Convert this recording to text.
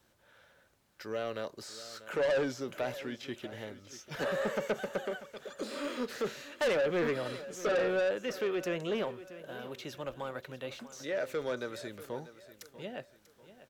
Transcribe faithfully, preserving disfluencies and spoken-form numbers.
drown out the drown cries out of battery chicken hens. Anyway, moving on. So uh, this week we're doing Leon, uh, which is one of my recommendations. Yeah, a film I'd never seen before. Yeah.